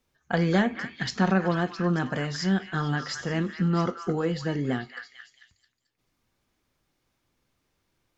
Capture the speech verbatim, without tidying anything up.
El llac està regulat per una presa en l'extrem nord-oest del llac.